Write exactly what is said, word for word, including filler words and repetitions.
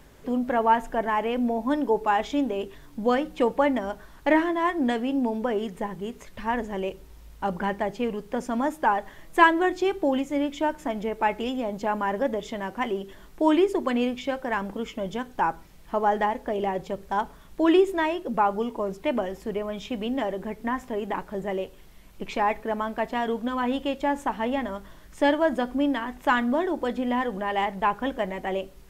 तून प्रवास करणारे मोहन गोपाळ शिंदे वय चोपन्न राहणार नवीन मुंबई जागीच ठार झाले। अपघाताचे वृत्त समजताच चांदवडचे पोलीस निरीक्षक संजय पाटील यांच्या मार्गदर्शनाखाली पोलीस उपनिरीक्षक रामकृष्ण जगताप, हवालदार कैलास जगताप, पोलीस नाईक बागुल कॉन्स्टेबल सूर्यवंशी बिन्नर घटनास्थळी दाखल झाले। एकशे आठ क्रमांकाच्या रुग्णवाहिकेच्या सहाय्याने सर्व जखमींना चांदवड उपजिल्हा रुग्णालयात दाखल करण्यात आले।